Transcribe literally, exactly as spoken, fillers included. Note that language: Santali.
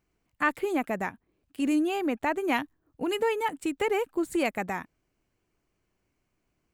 ᱟᱹᱠᱷᱨᱤᱧ ᱟᱠᱟᱫᱟ ᱾ ᱠᱤᱨᱤᱧᱤᱭᱟᱹᱭ ᱢᱮᱛᱟ ᱫᱤᱧᱟ ᱩᱱᱤ ᱫᱚ ᱤᱧᱟᱹᱜ ᱪᱤᱛᱟᱹᱨᱮ ᱠᱩᱥᱤ ᱟᱠᱟᱫᱼᱟ ᱾